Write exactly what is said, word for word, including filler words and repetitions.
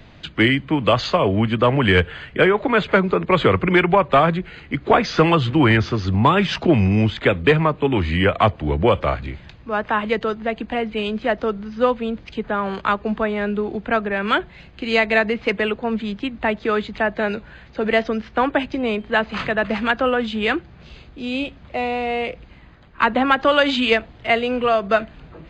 respeito da saúde da mulher. E aí eu começo perguntando para a senhora, primeiro, boa tarde, e quais são as doenças mais comuns que a dermatologia atua? Boa tarde. Boa tarde a todos aqui presentes e a todos os ouvintes que estão acompanhando o programa. Queria agradecer pelo convite de estar aqui hoje tratando sobre assuntos tão pertinentes acerca da dermatologia. E é, a dermatologia, ela engloba